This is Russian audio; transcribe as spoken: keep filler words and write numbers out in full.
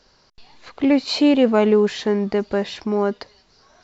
включи революшн депеш мод